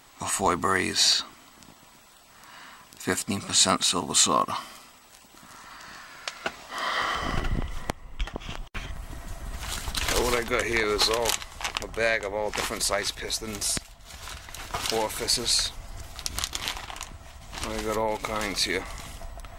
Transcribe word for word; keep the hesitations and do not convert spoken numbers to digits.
before I braise. fifteen percent silver solder. So what I got here is all a bag of all different size pistons, orifices. I got all kinds here.